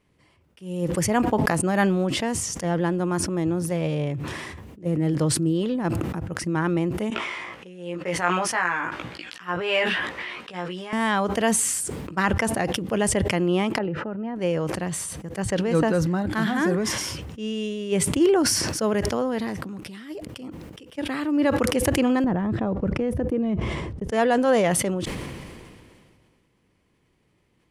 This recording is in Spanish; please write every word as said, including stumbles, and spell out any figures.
que pues eran pocas, no eran muchas, estoy hablando más o menos de, de en el dos mil a, aproximadamente. Eh, empezamos a, a ver que había otras marcas aquí por la cercanía en California de otras, de otras cervezas. De otras marcas, ajá, cervezas. Y estilos, sobre todo, era como que, ay, qué, qué, qué raro, mira, ¿por qué esta tiene una naranja? ¿O por qué esta tiene...? Te estoy hablando de hace mucho.